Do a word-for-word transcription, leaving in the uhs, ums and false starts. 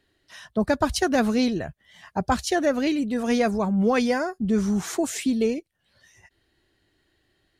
Donc à partir d'avril, à partir d'avril, il devrait y avoir moyen de vous faufiler